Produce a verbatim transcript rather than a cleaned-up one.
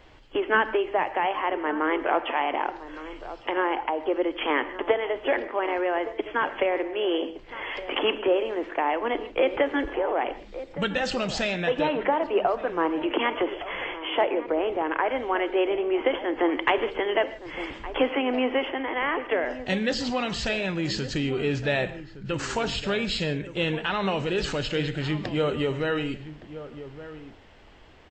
he's not the exact guy I had in my mind, but I'll try it out. And I, I give it a chance. But then at a certain point, I realized it's not fair to me to keep dating this guy when it, it doesn't feel right. But that's what I'm saying. That but yeah, you got to be open-minded. You can't just shut your brain down. I didn't want to date any musicians, and I just ended up kissing a musician and actor. And this is what I'm saying, Lisa, to you, is that the frustration in, I don't know if it is frustration, because you, you're, you're very... You're, you're very